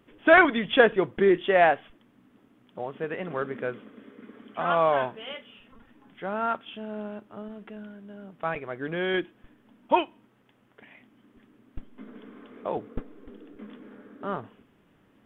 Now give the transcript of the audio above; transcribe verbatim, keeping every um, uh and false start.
Say it with your chest, you bitch ass. I won't say the N word because. Drop oh. shot, bitch. Drop shot. Oh god, no. Fine, get my grenades. Oh. Oh. Oh.